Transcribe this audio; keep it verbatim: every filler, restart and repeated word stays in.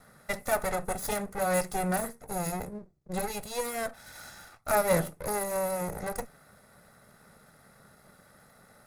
Está, pero por ejemplo, a ver, ¿qué más? Eh, yo diría, a ver, eh, lo que